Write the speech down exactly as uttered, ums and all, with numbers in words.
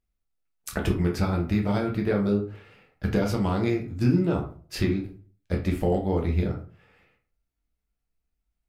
dokumentaren, det var jo det der med, at der er så mange vidner til, at det foregår det her.